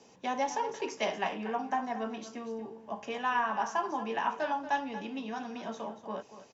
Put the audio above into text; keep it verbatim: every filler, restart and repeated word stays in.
Yeah, there are some cliques that like you long time never meet still okay lah, but some will be like after long time you didn't meet you want to meet also awkward